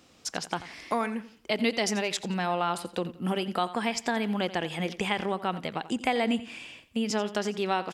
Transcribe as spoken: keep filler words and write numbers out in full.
On. Et nyt esimerkiksi kun me ollaan asuttu Norinkaan kahdestaan, niin mun ei tarvitse hänelle tehdä ruokaa, mä teen vaan itselleni. Niin se on ollut tosi kivaa,